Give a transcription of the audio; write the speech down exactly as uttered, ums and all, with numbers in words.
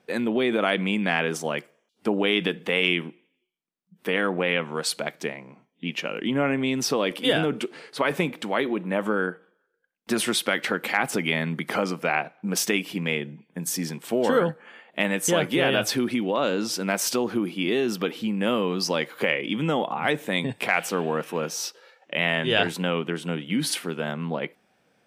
And the way that I mean that is like the way that they, their way of respecting each other. You know what I mean? So like, yeah. even though, so I think Dwight would never disrespect her cats again because of that mistake he made in season four. True. And it's yeah, like, yeah, yeah, that's who he was, and that's still who he is, but he knows, like, okay, even though I think cats are worthless and yeah. there's no there's no use for them, like,